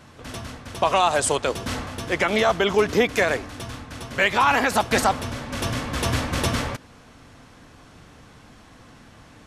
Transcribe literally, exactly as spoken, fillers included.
पकड़ा है सोते हुए। ये गंगिया बिल्कुल ठीक कह रही, बेकार हैं सबके सब।